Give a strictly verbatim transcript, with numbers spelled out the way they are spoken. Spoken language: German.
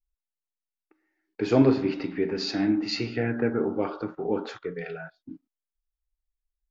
Besonders wichtig wird es sein, die Sicherheit der Beobachter vor Ort zu gewährleisten.